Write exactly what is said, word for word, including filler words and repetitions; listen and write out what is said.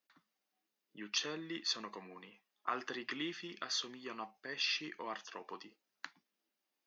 Gli uccelli sono comuni, altri glifi assomigliano a pesci o artropodi.